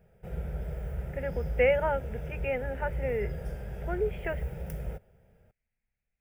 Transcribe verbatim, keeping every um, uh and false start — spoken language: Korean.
그리고 내가 느끼기에는 사실 퍼니셔